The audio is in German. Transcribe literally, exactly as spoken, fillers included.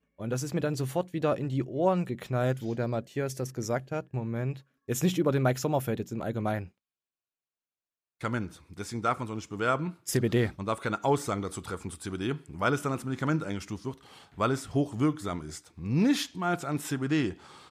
Und das ist mir dann sofort wieder in die Ohren geknallt, wo der Matthias das gesagt hat. Moment. Jetzt nicht über den Mike Sommerfeld, jetzt im Allgemeinen. Medikament. Deswegen darf man es auch nicht bewerben. C B D. Man darf keine Aussagen dazu treffen zu C B D, weil es dann als Medikament eingestuft wird, weil es hochwirksam ist. Nicht mal an C B D